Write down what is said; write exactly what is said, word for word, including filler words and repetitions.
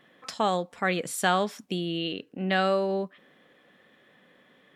Tall party itself, the no